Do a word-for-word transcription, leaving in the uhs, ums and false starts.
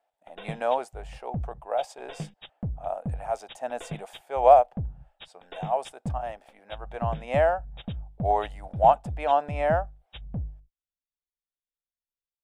And you know, as the show progresses, uh, it has a tendency to fill up. So now's the time, if you've never been on the air or you want to be on the air,